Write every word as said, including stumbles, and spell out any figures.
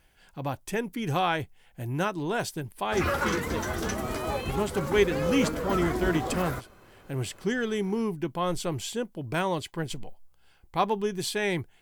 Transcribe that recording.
about ten feet high and not less than five feet thick. It must have weighed at least twenty or thirty tons and was clearly moved upon some simple balance principle, probably the same